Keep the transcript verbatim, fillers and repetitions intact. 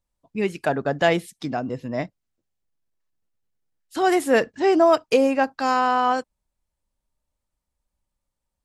ミュージカルが大好きなんですね。そうです。それの映画化